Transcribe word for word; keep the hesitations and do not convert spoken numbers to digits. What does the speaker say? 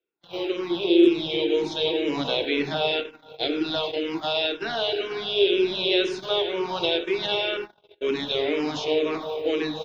يبصرون بها أم لهم آذان يسمعون بها قل ادعوا شركاءكم